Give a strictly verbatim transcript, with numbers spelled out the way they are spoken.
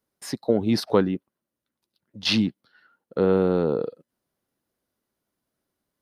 com risco ali de, hã